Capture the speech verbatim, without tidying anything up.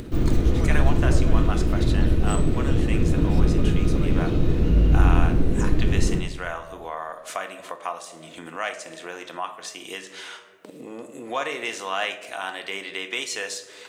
Again, I want to ask you one last question. Um, one of the things that always intrigues me about uh, activists in Israel who are fighting for Palestinian human rights and Israeli democracy is what it is like on a day-to-day basis